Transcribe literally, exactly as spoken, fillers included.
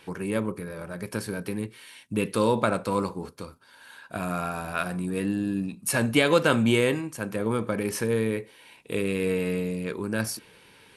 aburrida porque de verdad que esta ciudad tiene de todo para todos los gustos. Ah, a nivel... Santiago también, Santiago me parece eh, una